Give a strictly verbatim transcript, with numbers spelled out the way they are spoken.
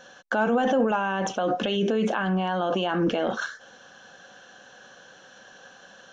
Gorwedd y wlad fel breuddwyd angel oddi amgylch.